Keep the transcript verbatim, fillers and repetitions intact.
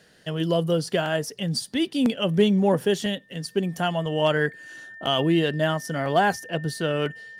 And we love those guys. And speaking of being more efficient and spending time on the water, uh, we announced in our last episode